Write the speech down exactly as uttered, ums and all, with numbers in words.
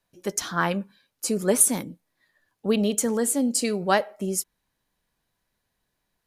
the time to listen. We need to listen to what these